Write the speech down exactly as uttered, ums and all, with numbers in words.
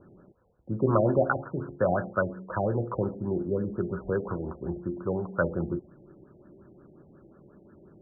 Die Gemeinde Axelsberg weist keine kontinuierliche Bevölkerungsentwicklung seit dem